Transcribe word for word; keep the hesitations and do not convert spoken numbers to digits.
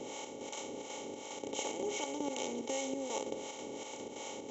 почему же она мне не дает